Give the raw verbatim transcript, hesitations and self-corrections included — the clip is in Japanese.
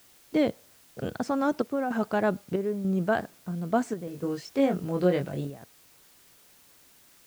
で、その後プラハからベルリンにバあのバスで移動して戻ればいいや